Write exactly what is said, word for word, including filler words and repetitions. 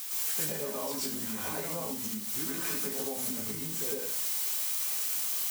genauso wie die Heiler und die wirklich betroffenen Behinderte